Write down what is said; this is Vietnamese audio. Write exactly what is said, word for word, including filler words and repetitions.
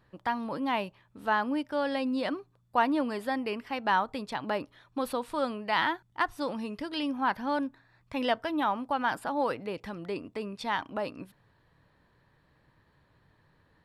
tăng mỗi ngày và nguy cơ lây nhiễm. Quá nhiều người dân đến khai báo tình trạng bệnh, một số phường đã áp dụng hình thức linh hoạt hơn, thành lập các nhóm qua mạng xã hội để thẩm định tình trạng bệnh.